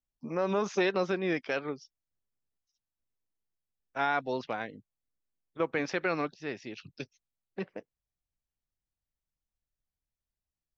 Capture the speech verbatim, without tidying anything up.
No, no sé, no sé ni de carros. Ah, Volkswagen. Lo pensé, pero no lo quise decir.